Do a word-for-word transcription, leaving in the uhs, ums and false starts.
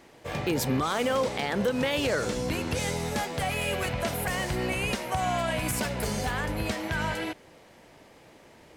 is Mino and the Mayor. Begin the day with a friendly voice, a companion on